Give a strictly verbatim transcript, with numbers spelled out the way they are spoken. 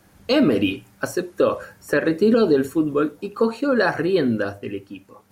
Emery aceptó, se retiró del fútbol y cogió las riendas del equipo.